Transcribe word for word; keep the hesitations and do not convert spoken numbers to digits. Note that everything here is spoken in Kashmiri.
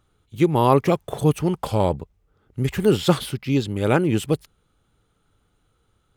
یہ مال چھ اکھ كھوژوُن خواب ۔ مےٚ چھنہٕ زانٛہہ سُہ چیز میلان یُس بہٕ